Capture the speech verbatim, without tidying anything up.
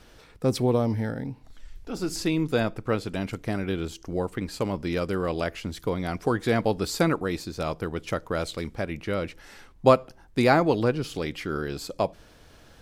That's what I'm hearing. Does it seem that the presidential candidate is dwarfing some of the other elections going on? For example, the Senate race is out there with Chuck Grassley and Patty Judge, but the Iowa legislature is up.